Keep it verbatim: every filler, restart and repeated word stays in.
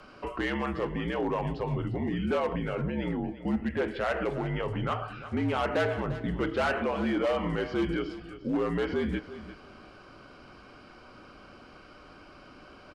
Payments அப்படின்னு ஒரு அம்சம் இருக்கும். இல்ல அப்படின்னாலுமே நீங்க ஒரு குறிப்பிட்ட சாட்ல போறீங்க அப்படின்னா நீங்க அட்டாச்மெண்ட் இப்ப சாட்ல வந்து ஏதாவது மெசேஜஸ் மெசேஜ்